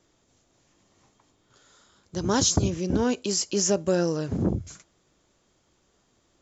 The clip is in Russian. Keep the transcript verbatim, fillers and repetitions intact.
домашнее вино из изабеллы